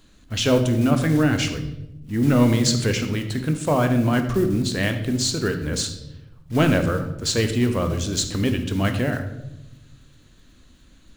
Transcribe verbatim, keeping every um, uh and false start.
I shall do nothing rashly. You know me sufficiently to confide in my prudence and considerateness whenever the safety of others is committed to my care.